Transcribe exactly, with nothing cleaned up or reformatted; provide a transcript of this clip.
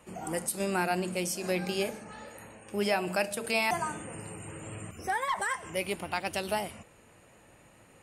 लक्ष्मी महारानी कैसी बैठी है। पूजा हम कर चुके हैं। देखिए पटाखा चल रहा है।